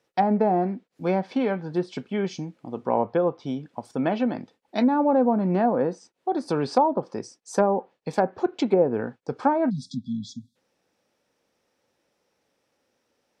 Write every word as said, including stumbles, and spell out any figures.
And then we have here the distribution or the probability of the measurement. And now what I want to know is, what is the result of this? So if I put together the prior distribution